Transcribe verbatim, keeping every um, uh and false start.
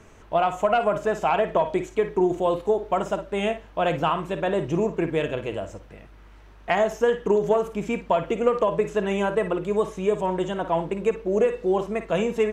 और आप फटाफट से सारे टॉपिक्स के ट्रू फॉल्स को पढ़ सकते हैं और एग्जाम से पहले जरूर प्रिपेयर करके जा सकते हैं। ऐसे ट्रू फॉल्स किसी पर्टिकुलर टॉपिक से नहीं आते, बल्कि वो सीए फाउंडेशन अकाउंटिंग के पूरे कोर्स में कहीं से